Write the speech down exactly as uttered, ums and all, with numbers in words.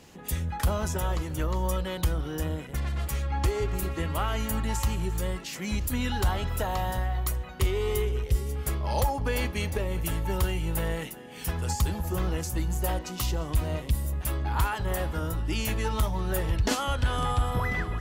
Cause I am your one and only. Baby, then why you deceive me? Treat me like that, hey. Oh baby, baby, believe me, the simplest things that you show me, I never leave you lonely, no, no.